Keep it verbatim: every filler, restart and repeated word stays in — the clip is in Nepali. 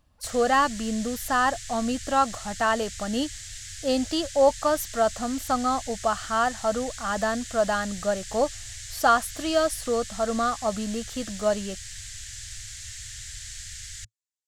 छोरा बिन्दुसार अमित्र घटाले पनि एन्टिओकस प्रथमसँग उपहारहरू आदानप्रदान गरेको शास्त्रीय स्रोतहरूमा अभिलिखित गरिए।